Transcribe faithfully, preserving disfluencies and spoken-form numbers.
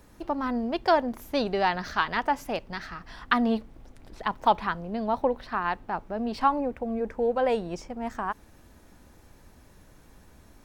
ประมาณไม่เกินสี่เดือนนะคะน่าจะเสร็จนะคะอันนี้สอบถามนิดนึงว่าคุณลูกชาร์ตแบบว่ามีช่อง YouTube YouTube อะไรอย่างงี้ใช่ไหมคะ